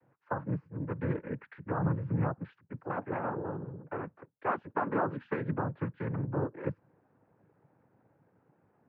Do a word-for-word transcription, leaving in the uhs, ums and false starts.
Sonrasında bir küçük bir analizini yapmıştık bir program. Evet, gerçekten birazcık şeydi ben Türkiye'nin bu